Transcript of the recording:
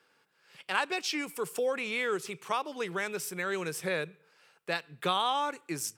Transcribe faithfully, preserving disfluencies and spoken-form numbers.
And I bet you for forty years, he probably ran the scenario in his head that God is